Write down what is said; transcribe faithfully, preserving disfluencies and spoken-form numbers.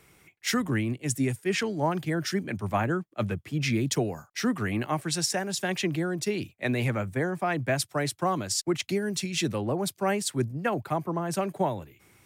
TruGreen is the official lawn care treatment provider of the P G A Tour. TruGreen offers a satisfaction guarantee, and they have a verified best price promise, which guarantees you the lowest price with no compromise on quality.